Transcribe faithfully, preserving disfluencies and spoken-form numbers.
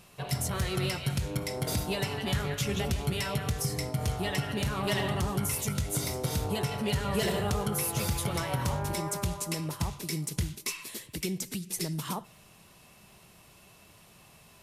Tie me up, you let me out, you let me out, you let me out, you let it on the street, you let me out, you let it on the street. When my heart begin to beat and then my heart begin to beat, begin to beat and then my heart